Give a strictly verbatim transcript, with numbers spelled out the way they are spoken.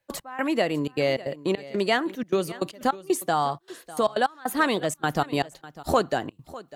برمی دارین دیگه. اینا که میگم تو جزء کتاب نیستا، سوالام از همین قسمت ها میاد، خود دانی.